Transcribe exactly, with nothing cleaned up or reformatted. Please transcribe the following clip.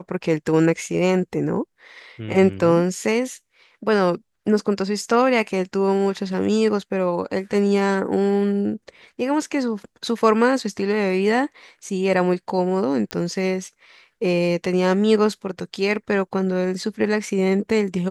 porque él tuvo un accidente, ¿no? Ujú. Entonces, bueno, nos contó su historia, que él tuvo muchos amigos, pero él tenía un, digamos que su, su forma, su estilo de vida, sí, era muy cómodo, entonces eh, tenía amigos por doquier, pero cuando él sufrió el accidente, él dijo